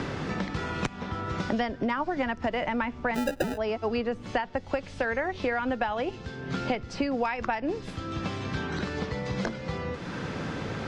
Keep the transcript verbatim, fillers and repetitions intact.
And then now we're gonna put it, and my friend, we just set the quick serter here on the belly, hit two white buttons,